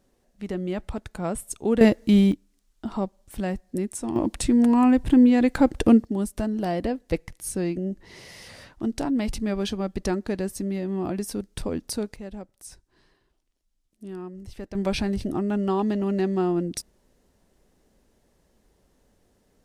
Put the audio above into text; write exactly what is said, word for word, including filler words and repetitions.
wieder mehr Podcasts oder ich habe vielleicht nicht so eine optimale Premiere gehabt und muss dann leider wegzeugen. Und dann möchte ich mir aber schon mal bedanken, dass ihr mir immer alle so toll zugehört habt. Ja, ich werde dann wahrscheinlich einen anderen Namen noch nehmen und